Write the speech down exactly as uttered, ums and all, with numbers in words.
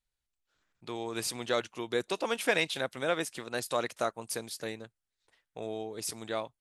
do, desse Mundial de Clube. É totalmente diferente, né? A primeira vez que na história que tá acontecendo isso daí, né? O, esse Mundial.